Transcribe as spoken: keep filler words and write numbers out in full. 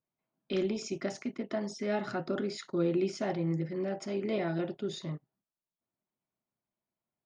Eliz-ikasketetan zehar jatorrizko Elizaren defendatzaile agertu zen.